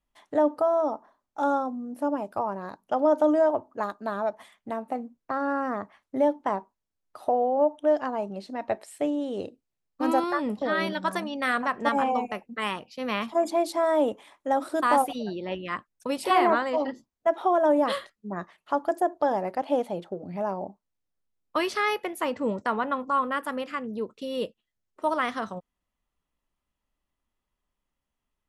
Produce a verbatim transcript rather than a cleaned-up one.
แล้วก็ เอ่อ สมัยก่อนอะ เราว่าต้องเลือกแบบร้าน น้ำแบบน้ำ Fanta เลือกแบบโค้ก เลือกอะไรอย่างงี้ ใช่ไหม เป๊ปซี่ อืม มันจะตั้งโถใช่ แล้วก็จะมีน้ำกาแบบแฟ น้ำอัดลมแปลก ๆ ใช่ไหม? ใช่ ๆ ๆ แล้วคือตาสี ตอนอะ อะไรอย่างเงี้ย อุ๊ย ใชใช่ ่แล้วพอ มากเลย ช แล้วพอเราอยากกินน่ะ เขาก็จะเปิด แล้วก็เทใส่ถุงให้เรา โอ๊ย ใช่ เป็นใส่ถุง แต่ว่าน้องตองน่าจะไม่ทันยุคที่พวกร้านขายของ